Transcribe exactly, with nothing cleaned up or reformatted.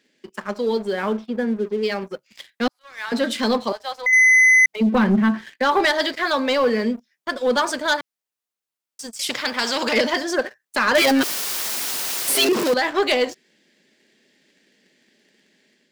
砸桌子，然后踢凳子这个样子，然后所有人然后就全都跑到教室没管他，然后后面他就看到没有人，他我当时看到他是继续看他之后，感觉他就是砸的也蛮辛苦的，然后感觉